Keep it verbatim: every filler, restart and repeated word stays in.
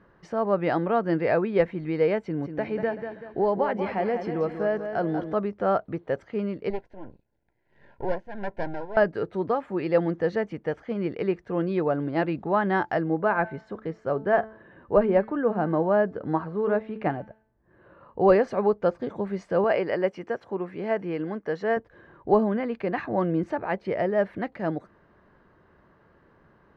الإصابة بأمراض رئوية في الولايات المتحدة وبعض حالات الوفاة المرتبطة بالتدخين الإلكتروني. وثمة مواد تضاف إلى منتجات التدخين الإلكتروني والماريجوانا المباعة في السوق السوداء، وهي كلها مواد محظورة في كندا. ويصعب التدقيق في السوائل التي تدخل في هذه المنتجات، وهنالك نحو من سبعة آلاف نكهة مختلفة